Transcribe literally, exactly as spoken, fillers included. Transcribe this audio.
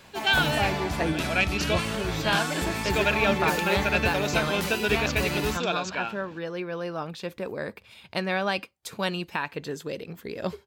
Orain disko disko berri aurkeztu izan eta tolosak gontzendorik eskainiko duzu alaska. After a really, really long shift at work, and there are like twenty packages waiting for you.